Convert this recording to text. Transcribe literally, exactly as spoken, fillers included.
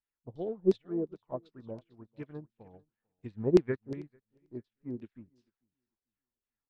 The whole history of the Croxley Master was given in full, his many victories, his few defeats.